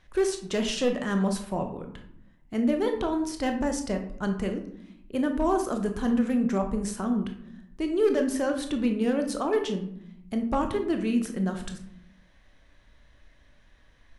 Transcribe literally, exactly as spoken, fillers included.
Chris gestured Amos forward, and they went on step by step until, in a pause of the thundering dropping sound, they knew themselves to be near its origin and parted the reeds enough to